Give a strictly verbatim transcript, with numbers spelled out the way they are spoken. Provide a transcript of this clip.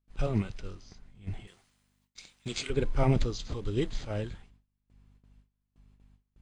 parameters in here. And if you look at the parameters for the read file,